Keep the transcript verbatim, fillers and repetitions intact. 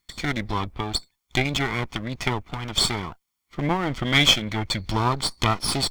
security blog post, Danger at the Retail Point of Sale. For more information, go to blogs dot cisco